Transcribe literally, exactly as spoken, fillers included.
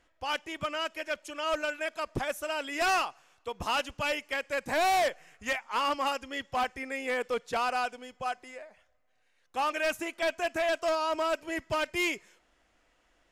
Party बना के जब चुनाव लड़ने का फैसला लिया तो भाजपाई कहते थे ये आम आदमी पार्टी नहीं है तो चार आदमी पार्टी है। कांग्रेसी कहते थे ये तो आम आदमी पार्टी